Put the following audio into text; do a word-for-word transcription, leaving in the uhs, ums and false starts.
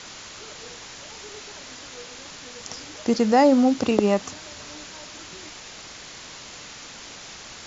передай ему привет